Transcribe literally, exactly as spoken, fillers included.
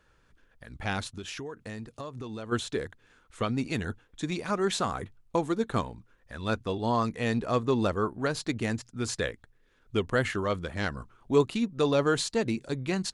and pass the short end of the lever stick from the inner to the outer side over the comb, and let the long end of the lever rest against the stake. The pressure of the hammer will keep the lever steady against